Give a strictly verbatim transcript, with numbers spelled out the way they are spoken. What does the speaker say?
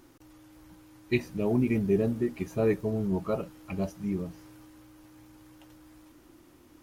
Es la única integrante que sabe cómo invocar a las Divas.